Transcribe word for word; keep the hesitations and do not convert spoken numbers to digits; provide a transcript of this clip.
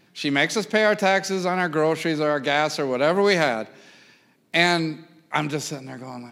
She makes us pay our taxes on our groceries or our gas or whatever we had. And I'm just sitting there going, like,